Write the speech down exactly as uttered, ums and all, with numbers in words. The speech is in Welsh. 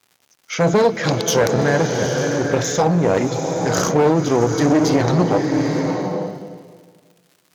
Rhyfel cartref America yw Brythoniaid y chwyldro diwydiannol.